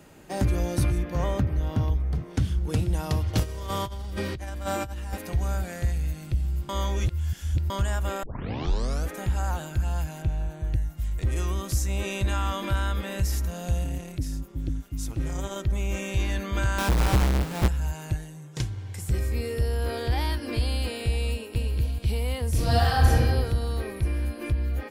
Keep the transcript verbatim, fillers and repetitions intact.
Yours, we both know, we know. Won't ever have to worry. We won't ever have to hide. And you'll see all my mistakes. So look me in my eyes. Cause if you let me, here's what I'll do.